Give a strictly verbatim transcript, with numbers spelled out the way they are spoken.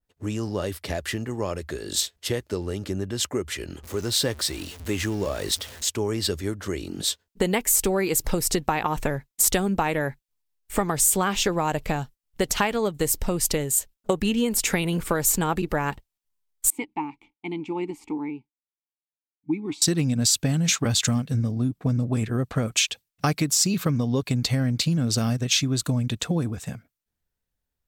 Real-life captioned eroticas. Check the link in the description for the sexy, visualized stories of your dreams. The next story is posted by author Stonebiter from our slash erotica. The title of this post is Obedience Training for a Snobby Brat. Sit back and enjoy the story. We were sitting in a Spanish restaurant in the Loop when the waiter approached. I could see from the look in Tarantino's eye that she was going to toy with him.